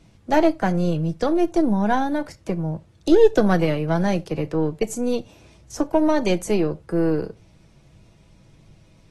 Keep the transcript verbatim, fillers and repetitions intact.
誰かに認めてもらわなくてもいいとまでは言わないけれど、別にそこまで強く